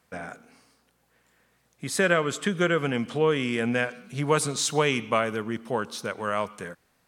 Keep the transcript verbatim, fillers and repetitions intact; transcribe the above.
that. He said I was too good of an employee and that he wasn't swayed by the reports that were out there.